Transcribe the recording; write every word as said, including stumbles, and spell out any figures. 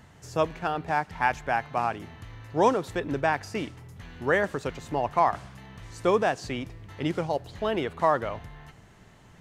Subcompact hatchback body. Grown-ups fit in the back seat, rare for such a small car. Stow that seat and you can haul plenty of cargo.